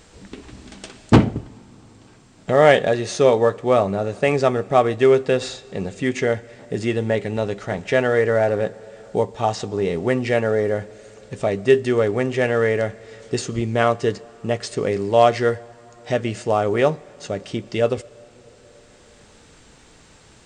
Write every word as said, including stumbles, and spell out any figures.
Alright, as you saw, it worked well. Now the things I'm going to probably do with this in the future is either make another crank generator out of it or possibly a wind generator. If I did do a wind generator, this would be mounted next to a larger heavy flywheel, so I keep the other